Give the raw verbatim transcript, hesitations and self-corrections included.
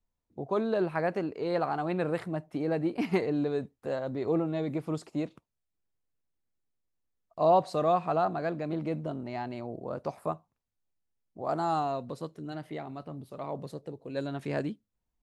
وكل الحاجات الايه العناوين الرخمه التقيله دي اللي بت... بيقولوا ان هي بتجيب فلوس كتير. اه بصراحه لا، مجال جميل جدا يعني وتحفه. وانا اتبسطت ان انا فيه عامه بصراحه، واتبسطت بالكليه اللي انا فيها دي.